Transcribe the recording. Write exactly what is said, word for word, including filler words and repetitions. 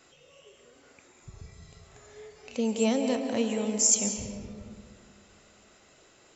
легенда о юнси.